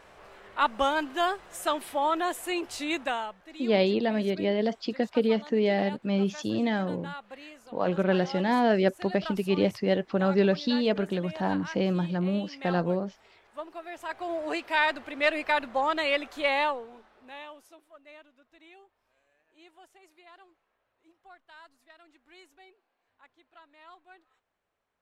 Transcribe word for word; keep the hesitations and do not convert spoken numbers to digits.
A banda sanfona sentida. Y ahí la mayoría de las chicas quería estudiar medicina o, o algo relacionado. Había poca gente que quería estudiar fonoaudiología porque le gustaba, no sé, más la música, la voz. Vamos conversar con o Ricardo, primeiro Ricardo Bona, ele que é o, né, o sanfoneiro do trio. E vocês vieram importados, vieram de Brisbane aqui para Melbourne.